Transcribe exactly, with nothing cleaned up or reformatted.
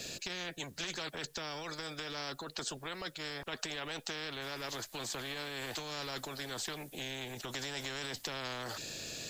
¿Qué implica esta orden de la Corte Suprema que prácticamente le da la responsabilidad de toda la coordinación y lo que tiene que ver esta